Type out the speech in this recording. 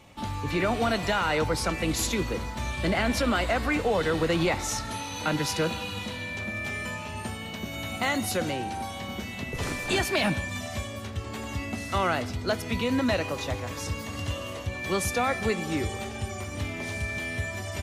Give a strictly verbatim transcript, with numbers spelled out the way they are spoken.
If you don't want to die over something stupid, then answer my every order with a yes. Understood? Answer me. Yes, ma'am. All right, let's begin the medical checkups. We'll start with you.